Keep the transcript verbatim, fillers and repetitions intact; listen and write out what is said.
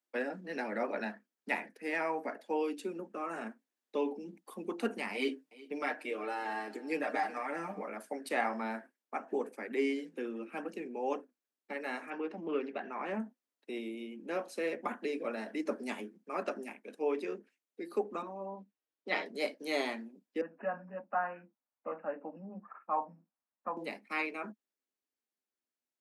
Vậy á, nên là hồi đó, gọi là, nhảy theo vậy thôi chứ núc đó là tôi cũng không có thích nhảy. Nhưng mà, kiểu là, giống như là bạn nói đó, gọi là, phong trào mà bắt buộc phải đi từ hai mươi tháng mười một hay là hai mươi tháng mười như bạn nói á, thì lớp sẽ bắt đi, gọi là, đi tập nhảy, nói tập nhảy vậy thôi chứ cái khúc đó nhảy nhẹ nhàng, giơ chân giơ tay, tôi thấy cũng không không nhảy hay lắm.